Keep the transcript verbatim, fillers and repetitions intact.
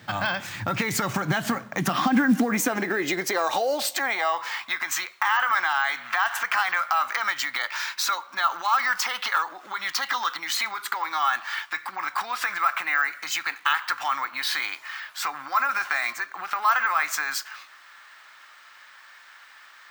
Oh. Okay, so for that's for, it's one hundred forty-seven degrees. You can see our whole studio. You can see Adam and I. That's the kind of, of image you get. So now, while you're taking, or when you take a look and you see what's going on, the, one of the coolest things about Canary is you can act upon what you see. So one of the things with a lot of devices,